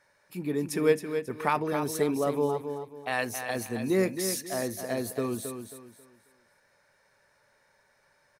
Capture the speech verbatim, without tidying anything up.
can get into it. They're probably on the same level as as the Knicks, as as those